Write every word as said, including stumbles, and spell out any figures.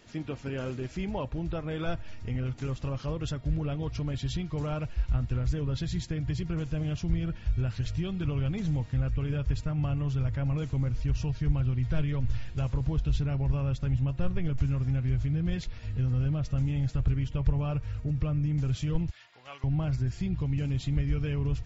Cinto Federal de Fimo apunta Rela en el que los trabajadores acumulan ocho meses sin cobrar ante las deudas existentes y prevé también asumir la gestión del organismo, que en la actualidad está en manos de la Cámara de Comercio, socio mayoritario. La propuesta será abordada esta misma tarde en el pleno ordinario de fin de mes, en donde además también está previsto aprobar un plan de inversión con algo más de cinco millones y medio de euros